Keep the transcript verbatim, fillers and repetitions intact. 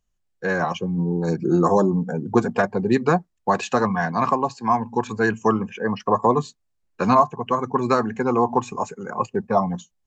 آه، عشان اللي هو الجزء بتاع التدريب ده، وهتشتغل معانا. انا خلصت معاهم الكورس زي الفل، مفيش اي مشكله خالص، لان انا اصلا كنت واخد الكورس ده قبل كده، اللي هو الكورس الأص- الاصلي بتاعه نفسه.